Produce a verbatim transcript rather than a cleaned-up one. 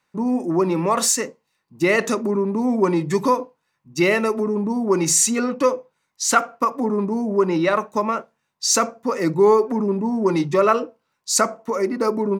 ndu woni morse, jeetaɓuru ndu woni juko, jeenaɓuru ndu woni silto, sappaɓuru ndu woni yarkoma, sappo e goo ɓuru ndu woni jolal, sappo e ɗiɗaɓuru